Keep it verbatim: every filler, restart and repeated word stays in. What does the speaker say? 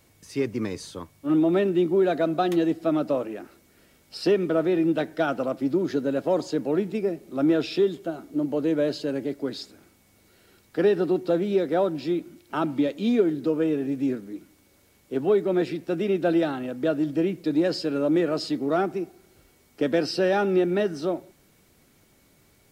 Si è dimesso. Nel momento in cui la campagna diffamatoria sembra aver intaccato la fiducia delle forze politiche, la mia scelta non poteva essere che questa. Credo tuttavia che oggi abbia io il dovere di dirvi, e voi come cittadini italiani abbiate il diritto di essere da me rassicurati, che per sei anni e mezzo